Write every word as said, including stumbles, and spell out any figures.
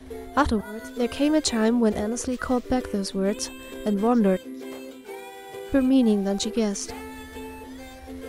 Afterward, there came a time when Annesley called back those words and wondered deeper meaning than she guessed.